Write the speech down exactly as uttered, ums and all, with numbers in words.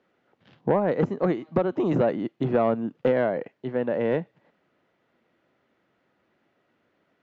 Why? As in, okay, but the thing is like if you're on air right, if you're in the air